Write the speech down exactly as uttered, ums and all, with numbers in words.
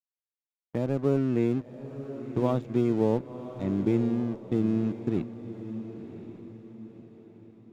Terrible Lane, Swansby Walk, and Bin Tin Street.